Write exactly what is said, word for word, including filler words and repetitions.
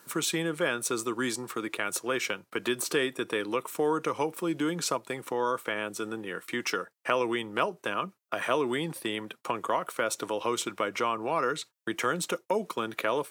unforeseen events as the reason for the cancellation, but did state that they look forward to hopefully doing something for our fans in the near future. Halloween Meltdown, a Halloween-themed punk rock festival hosted by John Waters, returns to Oakland, California